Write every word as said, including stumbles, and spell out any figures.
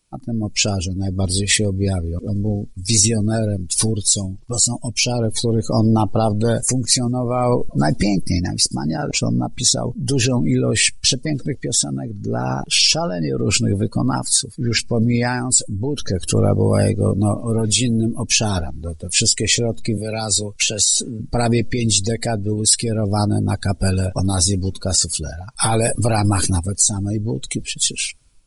na tym obszarze najbardziej się objawił. On był wizjonerem, twórcą. To są obszary, w których on naprawdę funkcjonował najpiękniej, najwspanialej. On napisał dużą ilość przepięknych piosenek dla szalenie różnych wykonawców. Już pomijając Budkę, która była jego no, rodzinnym obszarem. Te wszystkie środki wyrazu przez prawie pięć dekad były skierowane na kapelę o nazwie Budka Suflera. Ale w ramach nawet samej Budki przecież